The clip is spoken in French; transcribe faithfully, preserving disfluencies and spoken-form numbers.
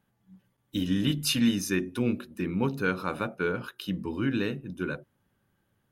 Il utilisait donc des moteurs à vapeur qui brûlaient de la